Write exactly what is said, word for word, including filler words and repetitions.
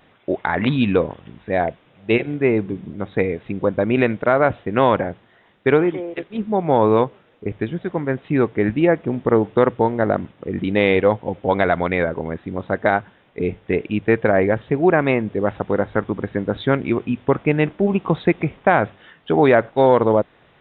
al hilo, o sea, vende, no sé, cincuenta mil entradas en horas. Pero del, sí. del mismo modo, este, yo estoy convencido que el día que un productor ponga la, el dinero, o ponga la moneda, como decimos acá, este, y te traiga, seguramente vas a poder hacer tu presentación, y, y porque en el público sé que estás. Yo voy a Córdoba,